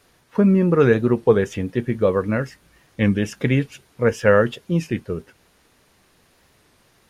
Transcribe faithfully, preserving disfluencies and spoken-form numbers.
Fue miembro del grupo de Scientific Governance en The Scripps Research Institute.